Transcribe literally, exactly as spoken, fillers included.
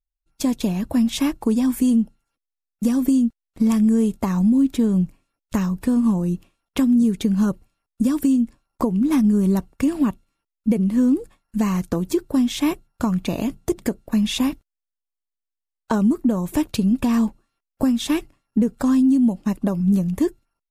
cho trẻ quan sát của giáo viên. Giáo viên là người tạo môi trường, tạo cơ hội. Trong nhiều trường hợp, giáo viên cũng là người lập kế hoạch, định hướng và tổ chức quan sát, còn trẻ tích cực quan sát. Ở mức độ phát triển cao, quan sát được coi như một hoạt động nhận thức.